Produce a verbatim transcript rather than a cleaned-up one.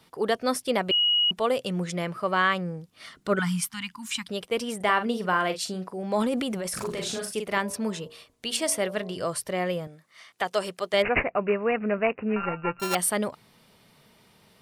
k udatnosti na poli i mužném chování. Podle historiků však někteří z dávných válečníků mohli být ve skutečnosti transmuži, píše server The Australian. Tato hypotéza se objevuje v nové knize Děti Jasanu